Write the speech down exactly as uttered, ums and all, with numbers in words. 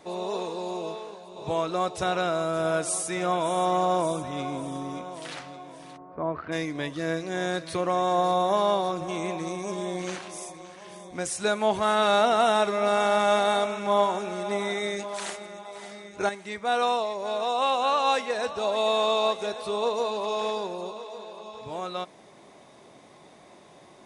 بالاتر از سیاهی تا خیمه تو راهی نیست، مثل محرم ماهی نیست، رنگی برای داغ تو بالا